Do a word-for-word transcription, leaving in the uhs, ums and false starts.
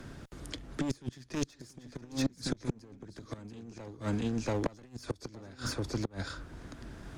Би сүлжигтэй ч гэсэн төрний сүлгийн зөвлөдөг хаан энэ лав энэ лав балрын суртал байх суртал байх.